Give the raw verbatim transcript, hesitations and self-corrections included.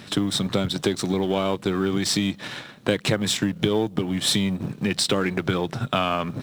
too. Sometimes it takes a little while to really see that chemistry build, but we've seen it starting to build. Um,